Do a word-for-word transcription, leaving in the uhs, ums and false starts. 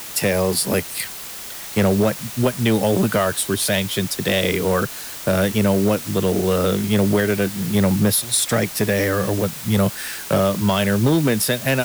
details, like, you know, what, what new oligarchs were sanctioned today, or, uh, you know, what little, uh, you know, where did a, you know, missile strike today, or, or what, you know, uh, minor movements. And, and